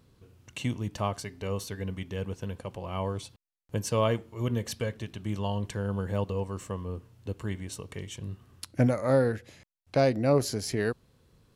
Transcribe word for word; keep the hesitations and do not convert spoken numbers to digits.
acutely toxic dose, they're going to be dead within a couple hours. And so I wouldn't expect it to be long-term or held over from a, the previous location. And our diagnosis here,